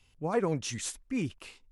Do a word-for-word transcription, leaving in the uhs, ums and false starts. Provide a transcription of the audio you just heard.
Why don't you speak?